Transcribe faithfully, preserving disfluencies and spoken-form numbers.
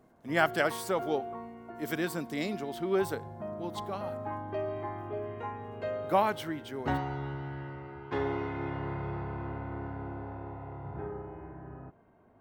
And you have to ask yourself, well, if it isn't the angels, who is it? Well, it's God. God's rejoicing.